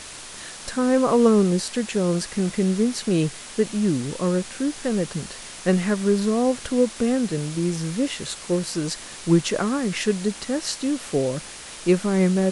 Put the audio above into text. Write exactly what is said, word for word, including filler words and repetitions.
Time alone, Mister Jones, can convince me that you are a true penitent, and have resolved to abandon these vicious courses, which I should detest you for, if I met